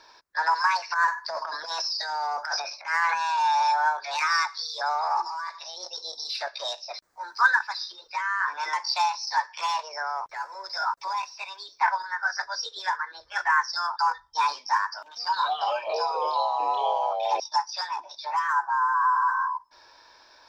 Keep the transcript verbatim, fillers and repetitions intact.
non ho mai fatto, commesso cose strane o reati o, o altri tipi di, di sciocchezze. Un po' la facilità nell'accesso al credito che ho avuto può essere vista come una cosa positiva, ma nel mio caso non mi ha aiutato. Mi sono accorto che la situazione peggiorava.